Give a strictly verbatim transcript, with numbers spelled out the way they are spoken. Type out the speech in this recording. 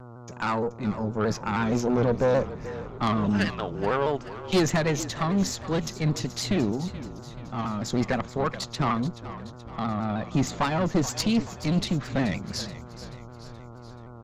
out and over his eyes a little bit. Um, what in the world? He has had his tongue split into two, uh, so he's got a forked tongue. Uh, he's filed his teeth into fangs.